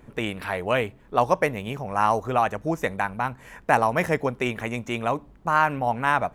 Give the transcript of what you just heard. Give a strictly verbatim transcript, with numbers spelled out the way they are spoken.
ตีนใครเว้ยเราก็เป็นอย่างนี้ของเราคือเราอาจจะพูดเสียงดังบ้างแต่เราไม่เคยกวนตีนใครจริงๆแล้วต้านมองหน้าแบบ